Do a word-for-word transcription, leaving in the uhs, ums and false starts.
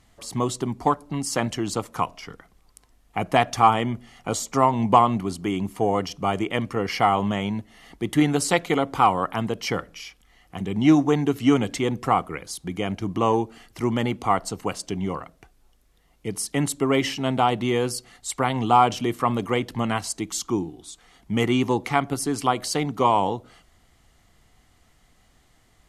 Europe's most important centers of culture. At that time, a strong bond was being forged by the Emperor Charlemagne between the secular power and the Church, and a new wind of unity and progress began to blow through many parts of Western Europe. Its inspiration and ideas sprang largely from the great monastic schools, medieval campuses like Saint Gall,